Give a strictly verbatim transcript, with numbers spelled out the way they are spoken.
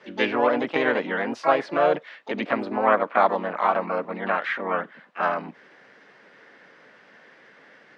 visual indicator that you're in slice mode. It becomes more of a problem in auto mode when you're not sure um,